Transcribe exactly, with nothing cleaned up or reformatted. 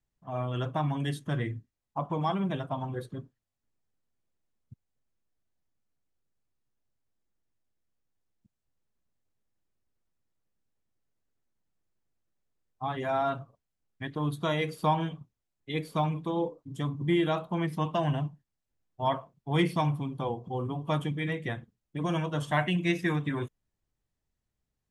अ, लता मंगेशकर है। आपको मालूम है क्या लता मंगेशकर? हाँ यार, मैं तो उसका एक सॉन्ग एक सॉन्ग तो जब भी रात को मैं सोता हूँ ना, और वही सॉन्ग सुनता हूँ, वो लुक्का छुपी नहीं क्या। देखो ना, मतलब स्टार्टिंग कैसे होती है।